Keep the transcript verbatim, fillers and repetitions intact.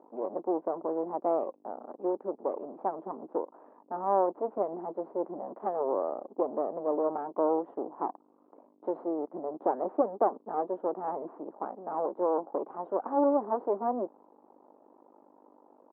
文的部分，或者他在呃 YouTube 的影像创作。然后之前他就是可能看了我演的那个流麻沟十五号，就是可能转了限动，然后就说他很喜欢，然后我就回他说啊，我也好喜欢你